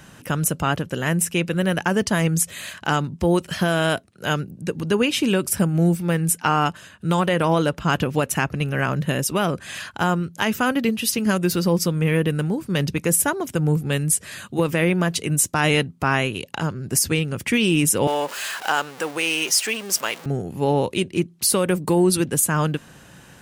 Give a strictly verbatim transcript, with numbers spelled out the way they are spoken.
becomes a part of the landscape. And then at other times, um, both her, um, the, the way she looks, her movements are not at all a part of what's happening around her as well. Um, I found it interesting how this was also mirrored in the movement, because some of the movements were very much inspired by um, the swaying of trees, or um, the way streams might move, or it, it sort of goes with the sound of